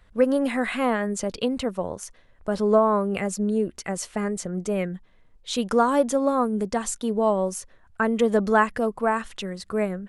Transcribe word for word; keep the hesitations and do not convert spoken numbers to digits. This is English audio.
wringing her hands at intervals, but long as mute as phantom dim. She glides along the dusky walls, under the black oak rafters grim.